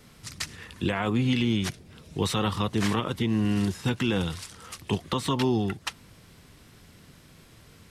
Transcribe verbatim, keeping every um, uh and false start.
لعويل وصرخات امرأة ثكلى تغتصب